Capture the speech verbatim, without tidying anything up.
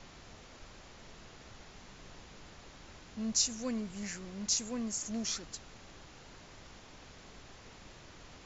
Ничего не вижу, ничего не слушать.